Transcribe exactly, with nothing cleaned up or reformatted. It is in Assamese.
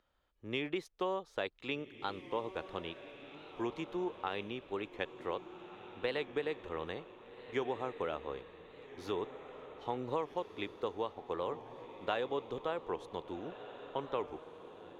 নিৰ্দিষ্ট চাইক্লিং আন্তঃগাঁথনিক প্ৰতিটো আইনী পৰিক্ষেত্ৰত বেলেগ বেলেগ ধৰণে ব্যৱহাৰ কৰা হয়, য'ত সংঘৰ্ষত লিপ্ত হোৱাসকলৰ দায়বদ্ধতাৰ প্ৰশ্নটোও অন্তৰ্ভুক্ত।